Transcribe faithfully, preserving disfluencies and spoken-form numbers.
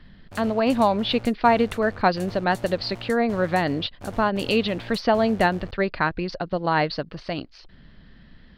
On the way home, she confided to her cousins a method of securing revenge upon the agent for selling them the three copies of the Lives of the Saints.